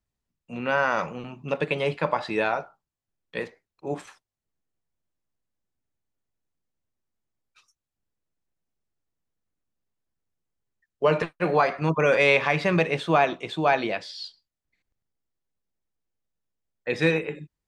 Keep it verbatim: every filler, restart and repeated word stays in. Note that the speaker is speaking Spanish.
una, un- una pequeña discapacidad, es, uf, Walter White, no, pero eh, Heisenberg es su, al- es su alias. Ese,